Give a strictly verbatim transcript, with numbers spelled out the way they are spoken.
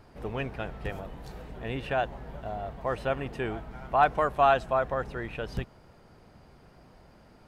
The wind came up, and he shot uh, par seventy-two, five par fives, five par threes, shot six.